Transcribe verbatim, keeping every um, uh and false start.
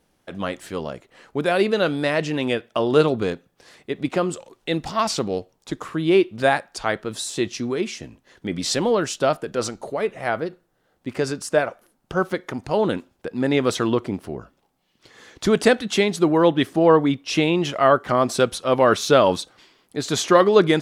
it might feel like. Without even imagining it a little bit, it becomes impossible to create that type of situation. Maybe similar stuff that doesn't quite have it because it's that perfect component that many of us are looking for. To attempt to change the world before we change our concepts of ourselves is to struggle against